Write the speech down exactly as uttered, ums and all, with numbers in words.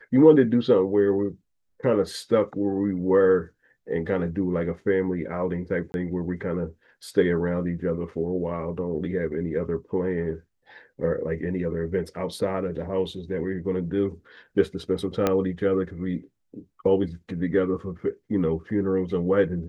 you wanted to do something where we're kind of stuck where we were and kind of do like a family outing type thing where we kind of stay around each other for a while, don't really have any other plan or like any other events outside of the houses that we're going to do, just to spend some time with each other, because we always get together for, you know, funerals and weddings